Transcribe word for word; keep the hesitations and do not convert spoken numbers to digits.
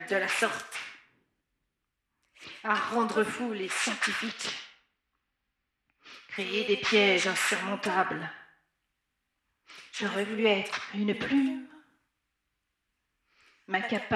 de la sorte, à rendre fous les scientifiques, créer des pièges insurmontables. J'aurais voulu être une plume, ma capacité